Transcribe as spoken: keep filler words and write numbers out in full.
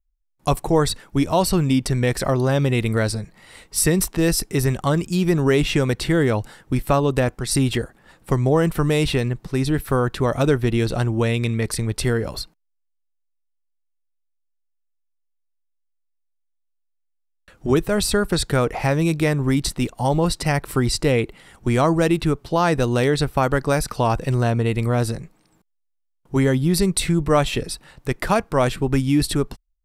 Of course, we also need to mix our laminating resin. Since this is an uneven ratio material, we followed that procedure. For more information, please refer to our other videos on weighing and mixing materials. With our surface coat having again reached the almost tack-free state, we are ready to apply the layers of fiberglass cloth and laminating resin. We are using two brushes. The cut brush will be used to apply